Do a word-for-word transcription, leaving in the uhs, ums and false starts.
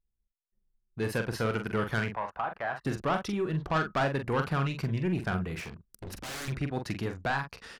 This episode of the Door County Pulse podcast is brought to you in part by the Door County Community Foundation, inspiring people to give back